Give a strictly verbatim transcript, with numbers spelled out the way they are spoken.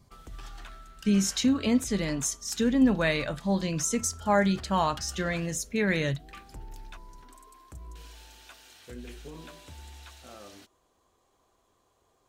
These two incidents stood in the way of holding six-party talks during this period. When the full, um,